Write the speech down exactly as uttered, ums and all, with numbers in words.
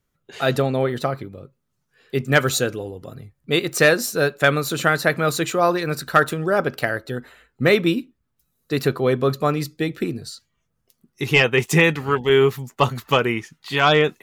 I don't know what you're talking about. It never said Lola Bunny. It says that feminists are trying to attack male sexuality and it's a cartoon rabbit character. Maybe they took away Bugs Bunny's big penis. Yeah, they did remove Bugs Bunny's giant